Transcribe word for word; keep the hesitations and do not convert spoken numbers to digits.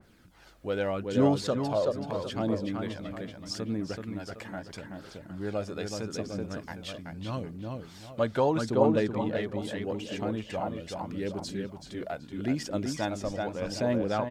where there are where dual there are subtitles in both Chinese and English, and you can suddenly recognise a character and realise that they said something that they actually know. My goal is to one day be able to watch Chinese dramas and be able to at least understand some of what they're saying without